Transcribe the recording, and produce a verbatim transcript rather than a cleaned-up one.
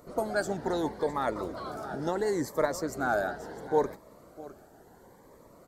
pongas un producto malo, no le disfraces nada, porque